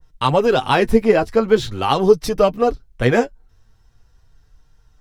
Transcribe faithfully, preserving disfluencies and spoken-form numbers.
আমাদের আয় থেকে আজকাল বেশ লাভ হচ্ছে তো আপনার, তাই না?